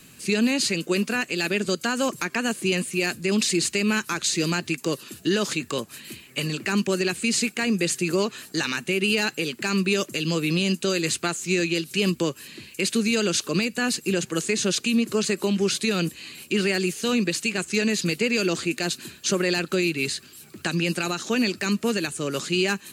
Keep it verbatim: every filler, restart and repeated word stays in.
Se encuentra el haber dotado a cada ciencia de un sistema axiomático, lógico. En el campo de la física investigó la materia, el cambio, el movimiento, el espacio y el tiempo. Estudió los cometas y los procesos químicos de combustión y realizó investigaciones meteorológicas sobre el arco iris. También trabajó en el campo de la zoología